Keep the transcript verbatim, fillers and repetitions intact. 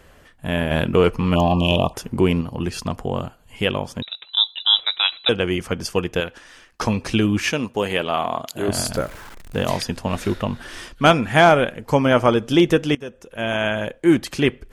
Eh, då uppmanar jag att gå in och lyssna på hela avsnittet. Där vi faktiskt får lite conclusion på hela Just det. Eh, det är avsnitt tvåhundrafjorton. Men här kommer i alla fall ett litet, litet eh, utklipp